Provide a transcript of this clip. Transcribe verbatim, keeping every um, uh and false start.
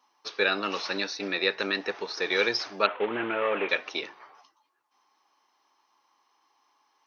prosperando en los años inmediatamente posteriores bajo una nueva oligarquía.